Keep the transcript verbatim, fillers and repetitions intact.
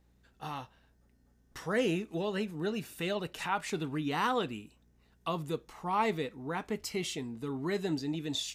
uh, Prey, well, they really fail to capture the reality of the private repetition, the rhythms, and even